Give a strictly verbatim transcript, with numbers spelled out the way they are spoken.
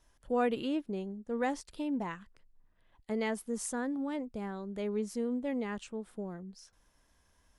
Toward evening the rest came back, and as the sun went down they resumed their natural forms.